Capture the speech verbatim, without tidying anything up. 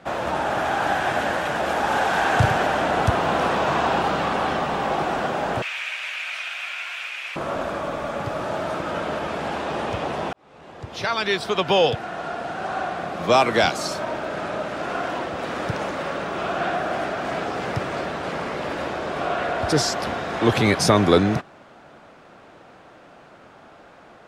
Challenges for the ball. Vargas. Just looking at Sunderland.